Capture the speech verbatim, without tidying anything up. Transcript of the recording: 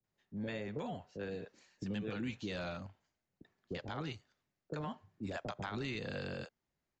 Mais bon, c'est, c'est même pas lui qui a, qui a parlé. Comment? Il a pas parlé. Euh...